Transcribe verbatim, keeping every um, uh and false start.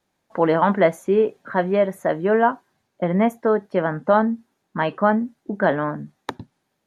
Pour les remplacer, Javier Saviola, Ernesto Chevantón, Maicon ou Calón.